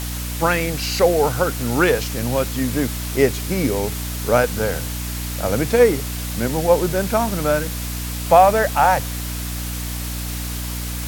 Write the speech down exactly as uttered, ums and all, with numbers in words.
sprained, sore, hurting wrist in what you do. It's healed right there. Now let me tell you, remember what we've been talking about it. Father, I